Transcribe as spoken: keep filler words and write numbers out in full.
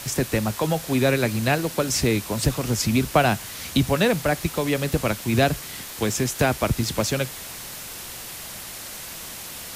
este tema, cómo cuidar el aguinaldo, cuáles eh, consejos recibir para y poner en práctica, obviamente, para cuidar pues esta participación